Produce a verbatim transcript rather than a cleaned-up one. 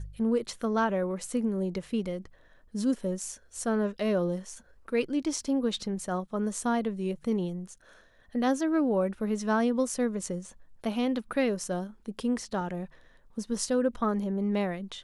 in which the latter were signally defeated, Xuthus, son of Aeolus, greatly distinguished himself on the side of the Athenians, and as a reward for his valuable services, the hand of Creusa, the king's daughter, was bestowed upon him in marriage.